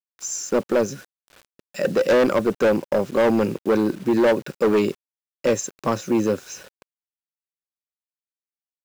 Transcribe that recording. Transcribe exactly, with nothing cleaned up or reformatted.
surplus at the end of the term of government will be locked away as past reserves.